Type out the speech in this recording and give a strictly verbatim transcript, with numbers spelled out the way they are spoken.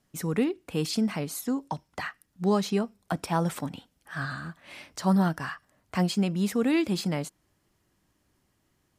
미소를 대신할 수 없다. 무엇이요? A telephone이. 아, 전화가 당신의 미소를 대신할 수